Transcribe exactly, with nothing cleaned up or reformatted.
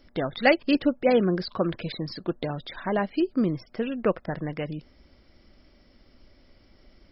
ጉዳዮች ላይ የኢትዮጵያ የመንግስት ኮሚኒኬሽንስ ጉዳዮች ኃላፊ ሚኒስትር ዶክተር ነገሪ